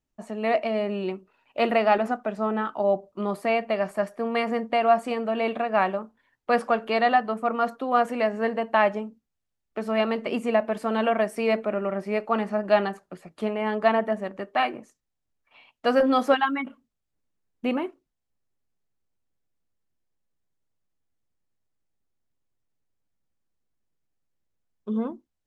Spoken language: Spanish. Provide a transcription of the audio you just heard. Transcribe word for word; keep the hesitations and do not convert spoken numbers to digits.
hacerle el, el regalo a esa persona o no sé, te gastaste un mes entero haciéndole el regalo, pues cualquiera de las dos formas tú vas y le haces el detalle, pues obviamente, y si la persona lo recibe, pero lo recibe con esas ganas, pues a quién le dan ganas de hacer detalles. Entonces, no solamente, dime. Ujú.